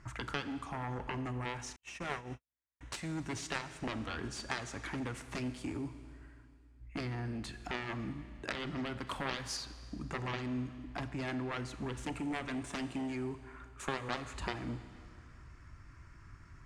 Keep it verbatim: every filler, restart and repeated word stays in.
after curtain call on the last show to the staff members as a kind of thank you. And um, I remember the chorus, the line at the end was, "We're thinking of and thanking you for a lifetime."